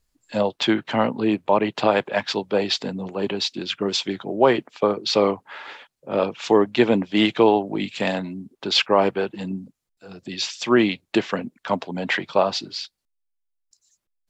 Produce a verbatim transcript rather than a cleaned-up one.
L two currently body type, axle based, and the latest is gross vehicle weight. For, so uh, for a given vehicle, we can describe it in uh, these three different complementary classes.